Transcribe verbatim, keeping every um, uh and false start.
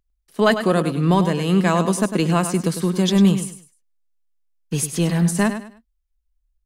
Fleku robiť modeling alebo sa prihlásiť do súťaže Miss. Vystieram sa?